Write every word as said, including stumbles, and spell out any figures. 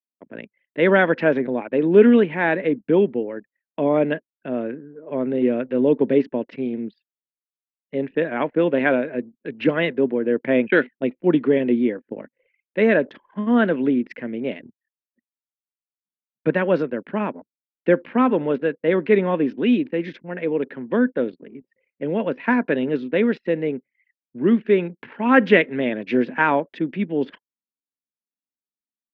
company. They were advertising a lot. They literally had a billboard on uh, on the uh, the local baseball team's infield, outfield. They had a, a, a giant billboard they were paying sure. like forty grand a year for. They had a ton of leads coming in. But that wasn't their problem. Their problem was that they were getting all these leads. They just weren't able to convert those leads. And what was happening is they were sending roofing project managers out to people's